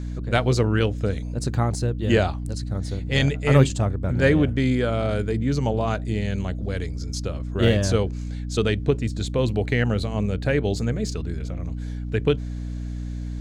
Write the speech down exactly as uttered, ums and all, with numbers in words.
Okay. That was a real thing. That's a concept. Yeah, yeah. That's a concept. And, yeah. and I know what you're talking about. They now, would yeah. be uh, they'd use them a lot in like weddings and stuff, right? Yeah. So so they'd put these disposable cameras on the tables, and they may still do this. I don't know. They put